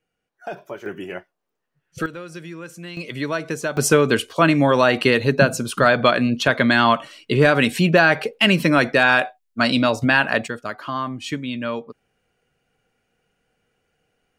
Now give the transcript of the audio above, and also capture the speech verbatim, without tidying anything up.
Pleasure to be here. For those of you listening, if you like this episode, there's plenty more like it. Hit that subscribe button. Check them out. If you have any feedback, anything like that, my email is matt at drift dot com. Shoot me a note.